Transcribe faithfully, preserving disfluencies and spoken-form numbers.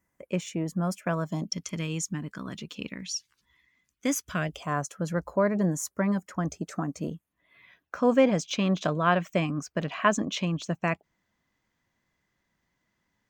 the issues most relevant to today's medical educators. This podcast was recorded in the spring of twenty twenty. COVID has changed a lot of things, but it hasn't changed the fact